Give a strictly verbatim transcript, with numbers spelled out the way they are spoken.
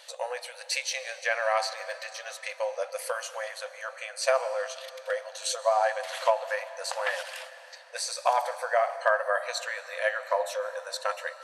It's only through the teaching and generosity of indigenous people that the first waves of European settlers were able to survive and to cultivate this land. This is often forgotten part of our history of the agriculture in this country.